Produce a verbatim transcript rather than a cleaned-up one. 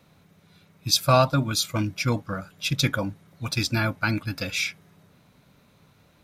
His father was from Jobra, Chittagong, what is now Bangladesh.